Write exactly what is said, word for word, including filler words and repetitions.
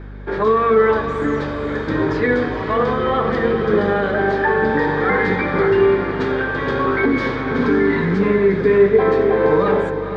For us to fall in love. Hey baby, what's